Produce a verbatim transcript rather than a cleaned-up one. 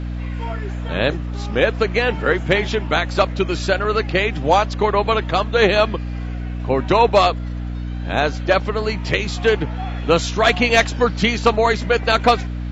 And Smith again, very patient, backs up to the center of the cage, wants Cordoba to come to him. Cordoba has definitely tasted the striking expertise of Maury Smith. Now comes